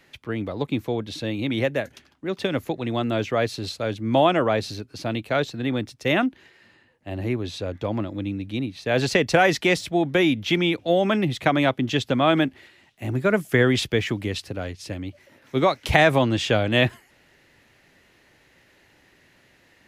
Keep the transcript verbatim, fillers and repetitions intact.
spring, but looking forward to seeing him. He had that real turn of foot when he won those races, those minor races at the Sunny Coast, and then he went to town, and he was uh, dominant winning the Guineas. So as I said, today's guests will be Jimmy Orman, who's coming up in just a moment, and we've got a very special guest today, Sammy. We've got Cav on the show now.